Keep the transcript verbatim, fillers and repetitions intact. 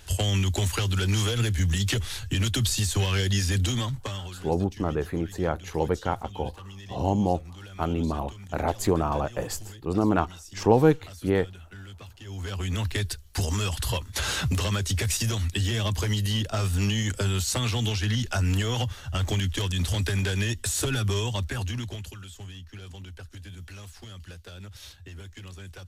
prend nos confrères de la Nouvelle République. Une autopsie sera réalisée demain par... Slovutná definícia človeka ako homo animal rationale est. To znamená, človek je... ouvert une enquête pour meurtre. Dramatique accident hier après-midi, avenue Saint-Jean-d'Angély à Niort. Un conducteur d'une trentaine d'années, seul à bord, a perdu le contrôle de son véhicule avant de percuter de plein fouet un platane, évacué dans un état